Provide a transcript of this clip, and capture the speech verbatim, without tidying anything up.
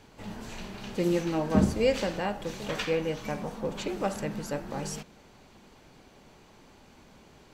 дневного света, да, тут ультрафиолетовых лучей вас обезопасит.